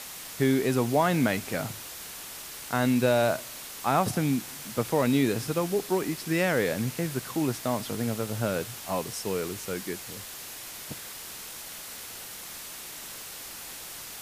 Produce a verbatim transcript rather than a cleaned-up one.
who is a winemaker. And uh, I asked him before I knew this, I said, oh, what brought you to the area? And he gave the coolest answer I think I've ever heard. Oh, the soil is so good here.